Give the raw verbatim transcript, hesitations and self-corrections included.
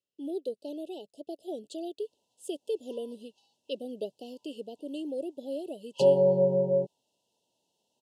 ମୋ ଦୋକାନର ଆଖପାଖ ଅଞ୍ଚଳଟି ସେତେ ଭଲ ନୁହେଁ ଏବଂ ଡକାୟତି ହେବାକୁ ନେଇ ମୋର ଭୟ ରହିଛି।